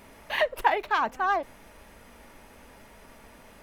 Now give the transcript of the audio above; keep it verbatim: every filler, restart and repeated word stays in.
ใช่ค่ะใช่